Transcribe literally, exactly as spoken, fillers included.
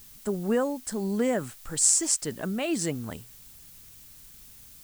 The will to live persisted amazingly.